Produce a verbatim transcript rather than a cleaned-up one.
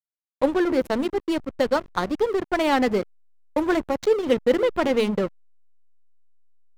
உங்களுடைய சமீபத்திய புத்தகம் அதிகம் விற்பனையானது. உங்களை பற்றி நீங்கள் பெருமைப்பட வேண்டும்.